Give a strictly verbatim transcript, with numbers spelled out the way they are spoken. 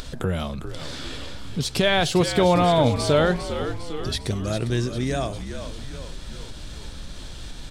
Ground. Mister Cash, what's going on, sir? Just come by to visit with y'all.